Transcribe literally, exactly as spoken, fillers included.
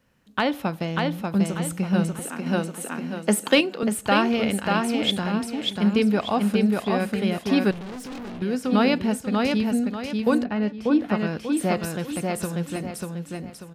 Alpha-Wellen, Alpha-Wellen unseres Gehirns. Unseres Gehirns. Es bringt uns es daher in einen Zustand, Zustand, in dem wir offen für kreative Lösungen, neue Perspektiven, neue Perspektiven und eine tiefere Selbstreflexion sind.